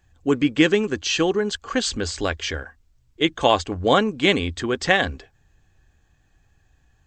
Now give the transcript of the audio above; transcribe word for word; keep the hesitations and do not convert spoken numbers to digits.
would be giving the children's Christmas lecture. It cost one guinea to attend.